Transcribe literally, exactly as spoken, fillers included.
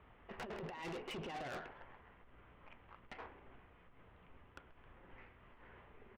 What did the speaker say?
put the bag together.